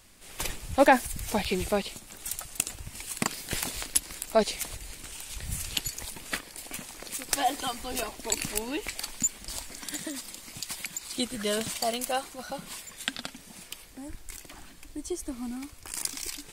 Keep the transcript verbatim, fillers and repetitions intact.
Oka, chodź, Emi, chodź. Chodź. Super, tam to jak popój. Skity del, Karinka, wacha. Wyczysto ho, no.